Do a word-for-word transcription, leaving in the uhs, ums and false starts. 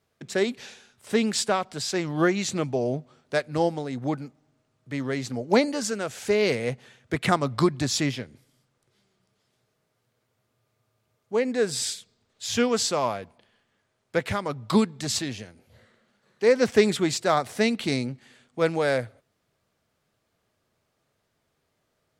fatigue, things start to seem reasonable that normally wouldn't be reasonable. When does an affair become a good decision? When does suicide become a good decision? They're the things we start thinking when we're